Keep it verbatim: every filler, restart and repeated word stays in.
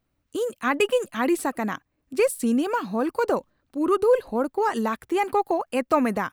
ᱤᱧ ᱟᱹᱰᱤᱜᱮᱧ ᱟᱹᱲᱤᱥ ᱟᱠᱟᱱᱟ ᱡᱮ ᱥᱤᱱᱮᱢᱟ ᱦᱚᱞ ᱠᱚᱫᱚ ᱯᱩᱨᱩᱫᱷᱩᱞ ᱦᱚᱲ ᱠᱚᱣᱟᱜ ᱞᱟᱹᱠᱛᱤᱭᱟᱱ ᱠᱚᱠᱚ ᱮᱛᱚᱢ ᱮᱫᱟ ᱾